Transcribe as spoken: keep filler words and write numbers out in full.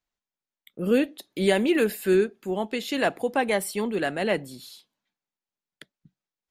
Ruth y a mis le feu pour empêcher la propagation de la maladie.